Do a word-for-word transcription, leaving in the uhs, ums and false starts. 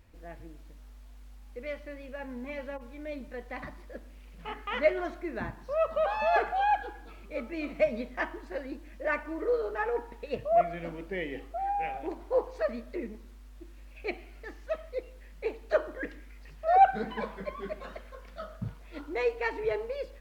la risa. Trebuie să-i mezzo di me in patate dello scuvazzo. E poi veniamo lì, la curruda una lopera. In una bottiglia. Usa di tu. E tu. Nei caso vi han vist